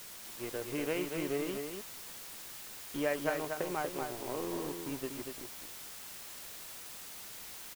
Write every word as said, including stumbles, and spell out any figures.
Vira, virei, virei. E aí já não sei mais, mais. Oh, vida, vida, vida.